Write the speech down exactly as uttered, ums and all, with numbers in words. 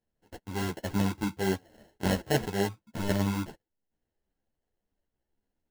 with as many people as possible, and